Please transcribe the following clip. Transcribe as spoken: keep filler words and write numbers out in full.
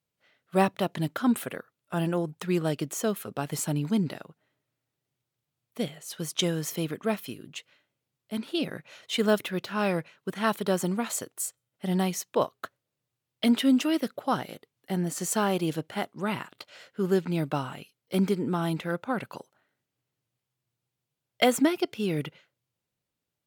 wrapped up in a comforter on an old three-legged sofa by the sunny window. This was Jo's favorite refuge, and here she loved to retire with half a dozen russets and a nice book, and to enjoy the quiet and the society of a pet rat who lived nearby and didn't mind her a particle. As Meg appeared,